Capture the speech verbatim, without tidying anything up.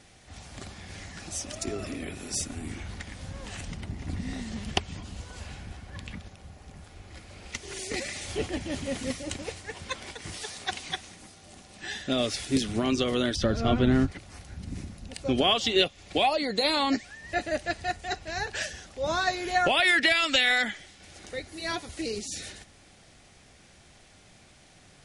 What's the deal here, this thing? Oh, he just runs over there and starts humping her. While she, while you're down, while you're down, while you're down there, break me off a piece.